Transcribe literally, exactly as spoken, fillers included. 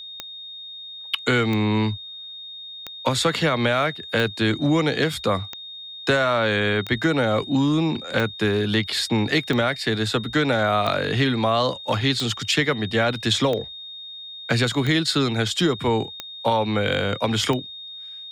Øhm, og så kan jeg mærke, at øh, ugerne efter, der øh, begynder jeg, uden at øh, lægge sådan ægte mærke til det, så begynder jeg øh, helt meget at hele tiden skulle tjekke, om mit hjerte det slår. Altså, jeg skulle hele tiden have styr på, om, øh, om det slog.